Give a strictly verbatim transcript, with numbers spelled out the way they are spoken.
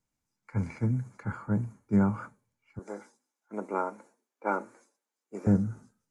Cynllun, cychwyn, diolch, llyfr, yn y blaen, dan, i ddim.